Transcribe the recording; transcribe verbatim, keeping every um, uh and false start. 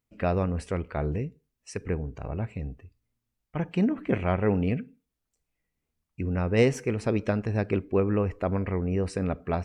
a nuestro alcalde?, se preguntaba la gente. ¿Para qué nos querrá reunir? Y una vez que los habitantes de aquel pueblo estaban reunidos en la plaza